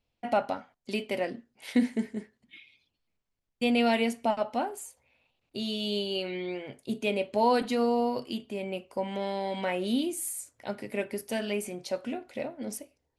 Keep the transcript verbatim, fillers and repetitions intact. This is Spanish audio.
Papa, literal. Tiene varias papas y, mm, y tiene pollo y tiene como maíz, aunque creo que ustedes le dicen choclo, creo, no sé.